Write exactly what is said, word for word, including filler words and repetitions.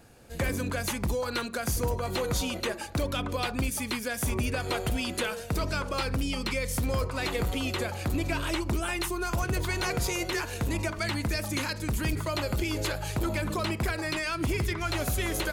Guys, I'm casi gone, I'm sober for cheater. Talk about me, si visa C D da pa Twitter. Talk about me, you get smoked like a Peter. Nigga, are you blind? So now on the a cheater. Nigga, very thirsty, had to drink from the pitcher. You can call me Kanene, I'm hitting on your sister.